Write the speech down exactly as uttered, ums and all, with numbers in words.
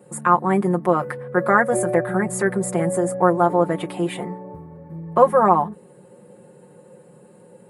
outlined in the book, regardless of their current circumstances or level of education. Overall,